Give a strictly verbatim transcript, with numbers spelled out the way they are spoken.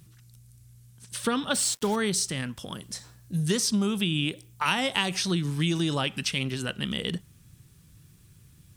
from a story standpoint, this movie, I actually really like the changes that they made.